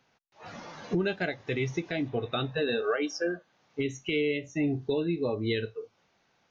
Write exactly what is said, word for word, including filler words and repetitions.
Una característica importante de Razer es que es en código abierto.